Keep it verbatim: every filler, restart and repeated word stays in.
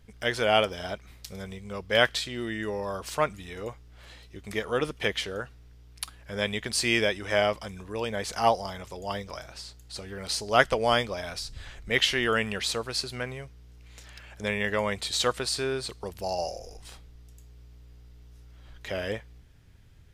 exit out of that, and then you can go back to your front view. You can get rid of the picture, and then you can see that you have a really nice outline of the wine glass. So you're going to select the wine glass, make sure you're in your Surfaces menu, and then you're going to Surfaces, Revolve. Okay.